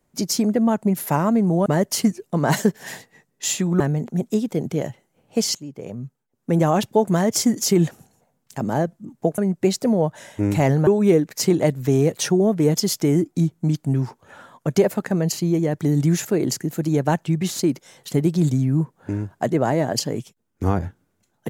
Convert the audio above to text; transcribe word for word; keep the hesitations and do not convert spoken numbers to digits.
De timer, der måtte min far og min mor meget tid og meget skjule, men, men ikke den der hæslige dame. Men jeg har også brugt meget tid til, jeg har meget brugt min bedstemor, mm. kalde mig hjælp til at være, tåre være til stede i mit nu. Og derfor kan man sige, at jeg er blevet livsforelsket, fordi jeg var dybest set slet ikke i live. Mm. Og det var jeg altså ikke. Nej. Og